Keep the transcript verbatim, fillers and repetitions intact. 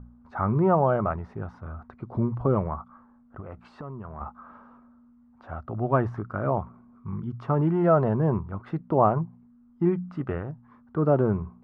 장르 영화에 많이 쓰였어요. 특히 공포 영화, 그리고 액션 영화. 자, 또 뭐가 있을까요? 음, 이천일 년에는 역시 또한 일 집에 또 다른